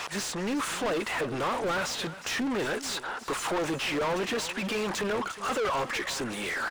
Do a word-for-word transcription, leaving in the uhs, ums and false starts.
This new flight had not lasted two minutes before the geologist began to note other objects in the air.